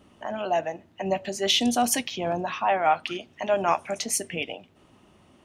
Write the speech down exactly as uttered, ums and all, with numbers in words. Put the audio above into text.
and eleven, and their positions are secure in the hierarchy and are not participating.